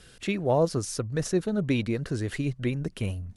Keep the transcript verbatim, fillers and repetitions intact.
She was as submissive and obedient as if he had been the king.